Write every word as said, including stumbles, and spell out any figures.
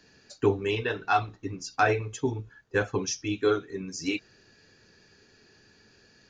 das Domänenamt ins Eigentum der vom Spiegel in Segeberg